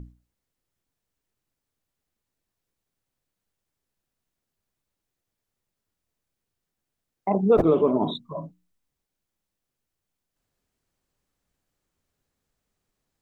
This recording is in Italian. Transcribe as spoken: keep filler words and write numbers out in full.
Eh, io lo conosco.